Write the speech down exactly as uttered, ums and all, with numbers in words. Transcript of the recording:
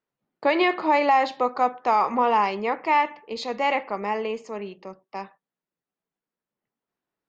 Könyökhajlásba kapta Maláj nyakát, és a dereka mellé szorította.